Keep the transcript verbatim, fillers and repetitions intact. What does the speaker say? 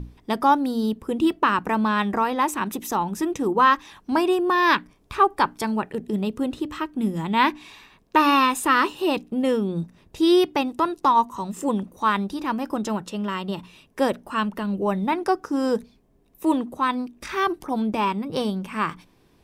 แล้วก็มีพื้นที่ป่าประมาณร้อยละสามสิบสองซึ่งถือว่าไม่ได้มากเท่ากับจังหวัดอื่นๆในพื้นที่ภาคเหนือนะแต่สาเหตุหนึ่งที่เป็นต้นตอของฝุ่นควันที่ทำให้คนจังหวัดเชียงรายเนี่ยเกิดความกังวลนั่นก็คือฝุ่นควันข้ามพรมแดนนั่นเองค่ะ